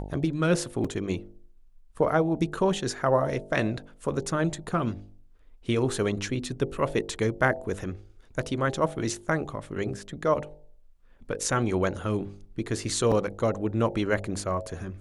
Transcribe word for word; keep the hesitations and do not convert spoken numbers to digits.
and be merciful to me, for I will be cautious how I offend for the time to come." He also entreated the prophet to go back with him, that he might offer his thank offerings to God. But Samuel went home, because he saw that God would not be reconciled to him.